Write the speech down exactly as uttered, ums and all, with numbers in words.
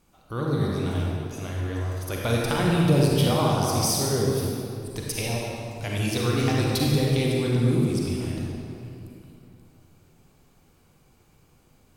earlier than I than I realized. Like by the time he does Jaws, he's sort of at the tail. I mean, he's already had like two decades worth of movies behind him.